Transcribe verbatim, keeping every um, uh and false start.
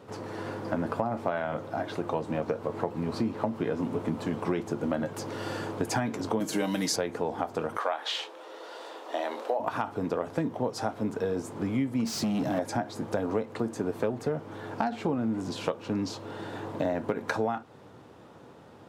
And the clarifier actually caused me a bit of a problem. You'll see Humphrey isn't looking too great at the minute. The tank is going through a mini cycle after a crash. Um, what happened, or I think what's happened, is the U V C, I attached it directly to the filter, as shown in the instructions, uh, but it collapsed.